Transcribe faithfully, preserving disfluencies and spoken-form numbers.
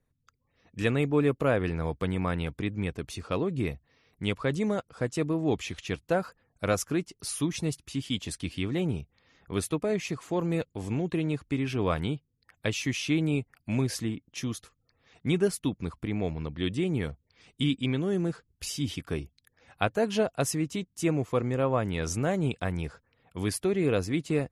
Для наиболее правильного понимания предмета психологии необходимо хотя бы в общих чертах раскрыть сущность психических явлений, выступающих в форме внутренних переживаний, ощущений, мыслей, чувств, недоступных прямому наблюдению и именуемых психикой, а также осветить тему формирования знаний о них в истории развития